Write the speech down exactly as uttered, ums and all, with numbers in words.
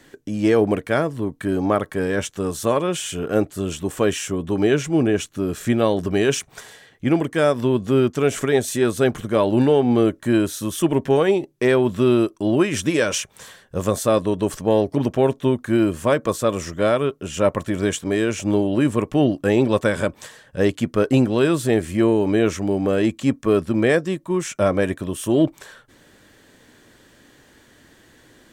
E é o mercado que marca estas horas, antes do fecho do mesmo, neste final de mês. E no mercado de transferências em Portugal, o nome que se sobrepõe é o de Luís Dias, avançado do Futebol Clube do Porto, que vai passar a jogar, já a partir deste mês, no Liverpool, em Inglaterra. A equipa inglesa enviou mesmo uma equipa de médicos à América do Sul,